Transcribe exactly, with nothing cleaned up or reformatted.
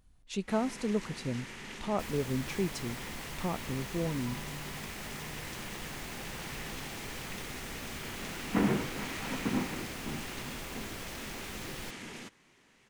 She cast a look at him, partly of entreaty, partly of warning.